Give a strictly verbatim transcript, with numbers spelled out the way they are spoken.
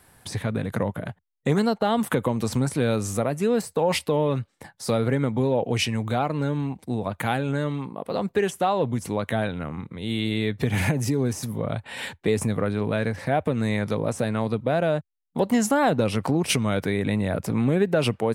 психоделик рока. Именно там, в каком-то смысле, зародилось то, что в свое время было очень угарным, локальным, а потом перестало быть локальным и переродилось в песни вроде Let It Happen и The Less I Know The Better. Вот не знаю даже, к лучшему это или нет. Мы ведь даже по